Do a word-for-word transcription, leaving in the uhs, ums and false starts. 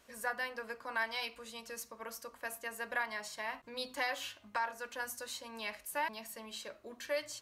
zadań do wykonania i później to jest po prostu kwestia zebrania się. Mi też bardzo często się nie chce, nie chce mi się uczyć,